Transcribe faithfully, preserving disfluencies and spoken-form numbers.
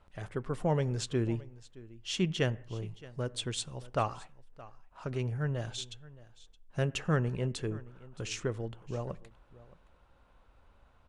After performing this duty, she gently lets herself die, hugging her nest and turning into a shriveled relic.